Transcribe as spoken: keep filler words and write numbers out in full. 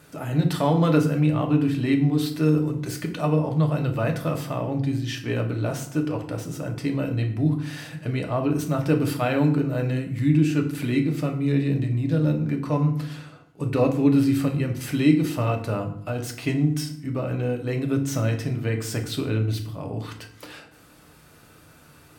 Das eine Trauma, das Emmy Abel durchleben musste, und es gibt aber auch noch eine weitere Erfahrung, die sie schwer belastet. Auch das ist ein Thema in dem Buch. Emmy Abel ist nach der Befreiung in eine jüdische Pflegefamilie in den Niederlanden gekommen. Und dort wurde sie von ihrem Pflegevater als Kind über eine längere Zeit hinweg sexuell missbraucht.